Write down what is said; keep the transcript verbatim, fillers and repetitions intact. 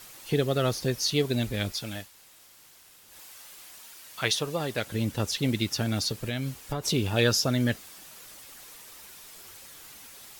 Խիրովադար աստեցի և կներկայացնե։ Այսօրվա հայտակրի ընթացքին պիտի ցայնասփռեմ, բացի Հայաստանի մեր